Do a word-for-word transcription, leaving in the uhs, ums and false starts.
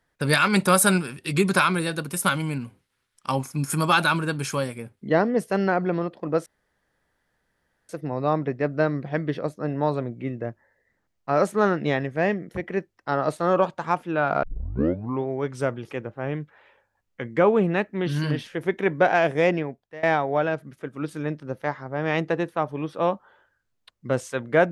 طب يا عم انت مثلا الجيل بتاع عمرو دياب ده بتسمع مين منه؟ او فيما بعد عمرو دياب بشويه كده. يا عم استنى قبل ما ندخل بس في موضوع عمرو دياب ده، ما بحبش اصلا معظم الجيل ده. أنا اصلا يعني فاهم فكره، انا اصلا انا رحت حفله له ويجز قبل كده، فاهم؟ الجو هناك مش امم. مش في فكره بقى اغاني وبتاع، ولا في الفلوس اللي انت دافعها، فاهم؟ يعني انت تدفع فلوس اه، بس بجد